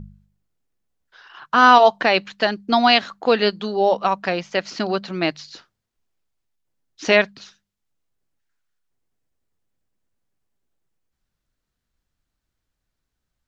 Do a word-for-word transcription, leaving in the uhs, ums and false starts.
Ah, ok, portanto, não é recolha do. o- Ok, isso deve ser o outro método, certo?